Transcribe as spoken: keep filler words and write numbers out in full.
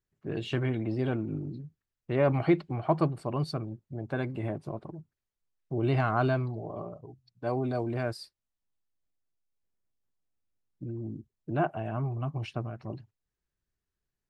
شبه الجزيرة ال... هي محيط محاطة بفرنسا من, من ثلاث جهات طبعا، وليها علم و- ودولة وليها س... لا يا عم، موناكو مش تبع إيطاليا.